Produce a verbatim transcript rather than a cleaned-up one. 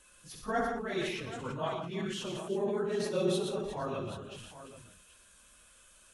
Its preparations were not near so forward as those of the Parliament.